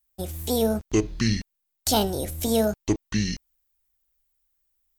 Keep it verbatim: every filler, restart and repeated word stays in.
you feel the beat? Can you feel the beat?